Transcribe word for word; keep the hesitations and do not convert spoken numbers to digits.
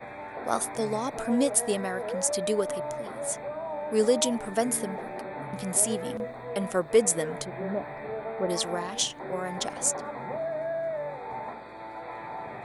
Whilst the law permits the Americans to do what they please, religion prevents them from conceiving and forbids them to commit what is rash or unjust.